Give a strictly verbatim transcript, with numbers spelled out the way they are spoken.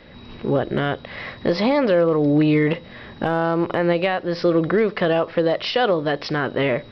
whatnot. His hands are a little weird. Um, and they got this little groove cut out for that shuttle that's not there.